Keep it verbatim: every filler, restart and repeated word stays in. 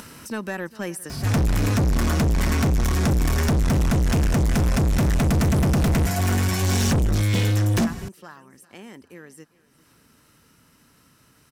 There's no better place to shop. Flowers and irresistible.